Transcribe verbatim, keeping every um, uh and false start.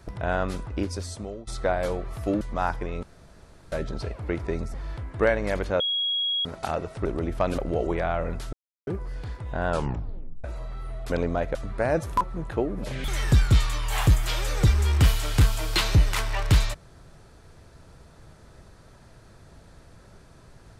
Um, it's a small-scale, full marketing agency. Three things: branding, advertising are the three really fundamental what we are and do. Um, mainly makeup. Bad's fucking cool, man.